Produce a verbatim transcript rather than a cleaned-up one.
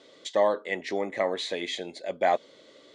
start and join conversations about